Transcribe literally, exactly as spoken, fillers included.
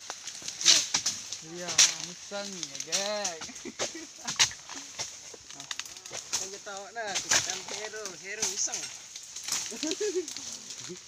Iya, musang ya guys. Kita tahu nah, kita hero, hero usang.